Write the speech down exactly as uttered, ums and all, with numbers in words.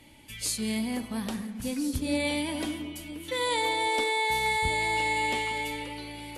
雪花片片飞。